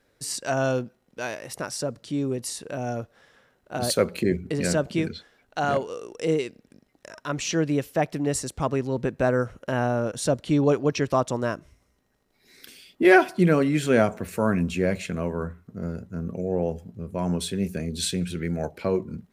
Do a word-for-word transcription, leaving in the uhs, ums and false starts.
Uh, uh, it's not sub-Q. It's uh, uh, sub-Q. Is it yeah, sub-Q? It is. Uh, yeah. it, I'm sure the effectiveness is probably a little bit better uh, sub-Q. What, what's your thoughts on that? Yeah, you know, usually I prefer an injection over uh, an oral of almost anything. It just seems to be more potent.